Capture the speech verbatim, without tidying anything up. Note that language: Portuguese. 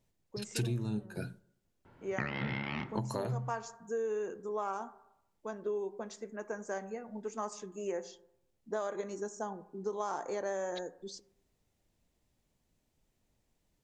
Conheci Sri Lanka. um, yeah, conheci Ok. um rapaz de, de lá, quando, quando estive na Tanzânia, um dos nossos guias da organização de lá era do